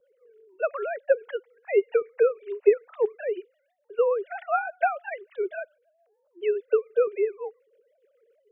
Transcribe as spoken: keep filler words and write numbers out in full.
là một loại tâm thức hay tưởng tượng những việc không thấy, rồi phát họa tạo thành sự thật, như tưởng tượng địa ngục.